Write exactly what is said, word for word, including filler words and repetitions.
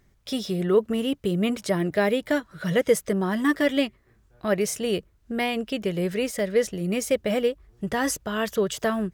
कि ये लोग मेरी पेमेंट जानकारी का गलत इस्तेमाल न कर लें और इसलिए मैं इनकी डिलीवरी सर्विस लेने से पहले दस बार सोचता हूँ।